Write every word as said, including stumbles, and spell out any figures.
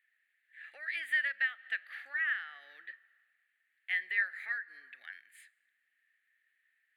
Or is it about the crowd and their hardened ones?